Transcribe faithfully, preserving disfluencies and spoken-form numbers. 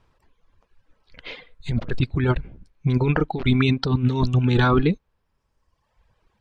En particular, ningún recubrimiento no numerable.